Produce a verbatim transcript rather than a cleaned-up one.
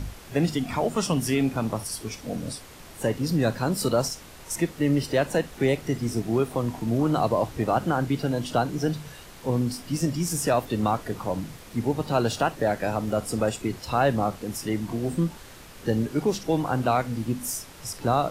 wenn ich den kaufe, schon sehen kann, was das für Strom ist. Seit diesem Jahr kannst du das. Es gibt nämlich derzeit Projekte, die sowohl von Kommunen, aber auch privaten Anbietern entstanden sind und die sind dieses Jahr auf den Markt gekommen. Die Wuppertaler Stadtwerke haben da zum Beispiel Talmarkt ins Leben gerufen, denn Ökostromanlagen, die gibt's, ist klar,